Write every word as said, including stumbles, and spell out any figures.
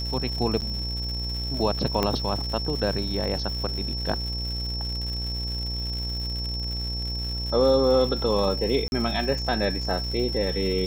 kurikulum buat sekolah swasta tuh dari yayasan pendidikan. Oh, betul. Jadi memang ada standarisasi dari